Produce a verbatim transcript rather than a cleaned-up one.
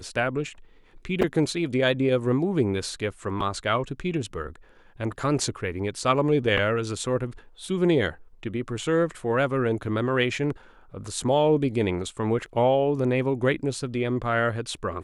established, Peter conceived the idea of removing this skiff from Moscow to Petersburg, and consecrating it solemnly there as a sort of souvenir to be preserved forever in commemoration of the small beginnings from which all the naval greatness of the empire had sprung.